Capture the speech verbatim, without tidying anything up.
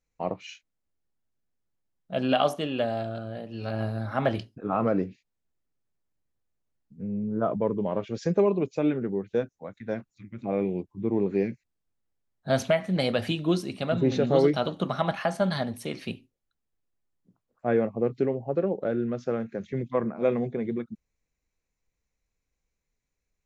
معرفش. ال- قصدي ال- العملي. العملي. مم، لا برضو معرفش، بس انت برضو بتسلم ريبورتات واكيد هياخد تربيت على الحضور والغياب. انا سمعت ان هيبقى في جزء كمان وفي من الجزء شفوي. بتاع دكتور محمد حسن هنتسأل فيه. ايوه انا حضرت له محاضره وقال مثلا كان في مقارنه، قال انا ممكن اجيب لك